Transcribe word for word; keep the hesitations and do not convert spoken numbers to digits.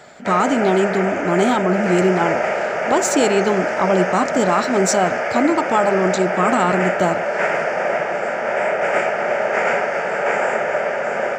பாதி நனைந்தும் நனையாமலும் ஏறினாள். பஸ் ஏறியதும் அவளை பார்த்து ராகவன் சார் கன்னட பாடல் ஒன்றை பாட ஆரம்பித்தார்.